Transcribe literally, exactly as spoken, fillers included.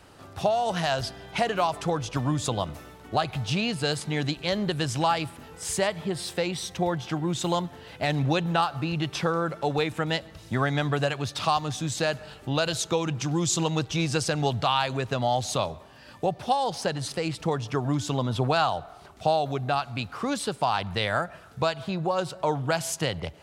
Paul has headed off towards Jerusalem. Like Jesus, near the end of his life, set his face towards Jerusalem and would not be deterred away from it. You remember that it was Thomas who said, "Let us go to Jerusalem with Jesus and we'll die with him also." Well, Paul set his face towards Jerusalem as well. Paul would not be crucified there, but he was arrested.